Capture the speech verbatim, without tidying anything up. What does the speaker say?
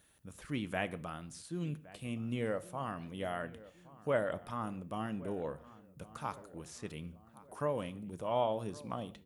The three vagabonds soon came near a farmyard, where upon the barn door the cock was sitting, crowing with all his might.